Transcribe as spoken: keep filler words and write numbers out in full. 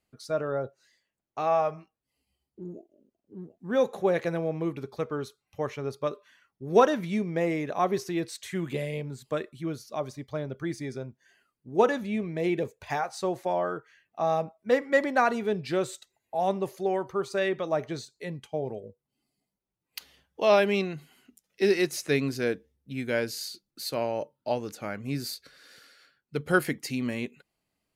et cetera. Um, w- real quick, and then we'll move to the Clippers portion of this, but what have you made? Obviously it's two games, but he was obviously playing the preseason. What have you made of Pat so far? Um, maybe, maybe not even just on the floor per se, but like just in total. Well, I mean, it, it's things that you guys saw all the time. He's the perfect teammate.